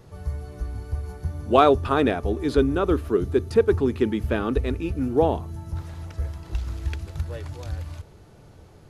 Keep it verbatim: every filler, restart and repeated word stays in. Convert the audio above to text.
Wild pineapple is another fruit that typically can be found and eaten raw.